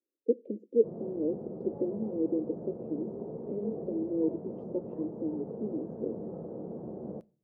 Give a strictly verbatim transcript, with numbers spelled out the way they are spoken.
It can split files to download into sections and download each section simultaneously.